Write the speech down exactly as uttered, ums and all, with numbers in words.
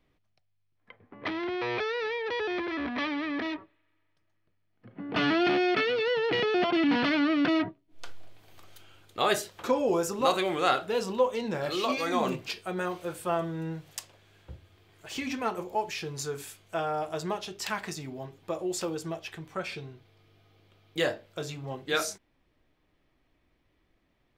Nice. Cool. There's a lot. Nothing wrong with that. There's a lot in there. A lot going on. Huge amount of um, a huge amount of options of uh, as much attack as you want, but also as much compression. Yeah. As you want. Yeah.